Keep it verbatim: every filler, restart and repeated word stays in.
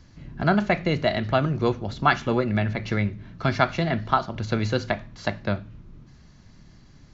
Another factor is that employment growth was much lower in manufacturing, construction and parts of the services sector.